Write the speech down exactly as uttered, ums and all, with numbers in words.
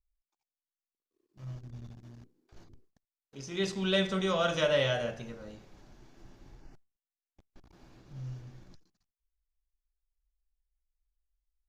इसीलिए school life थोड़ी और ज़्यादा याद आती है भाई।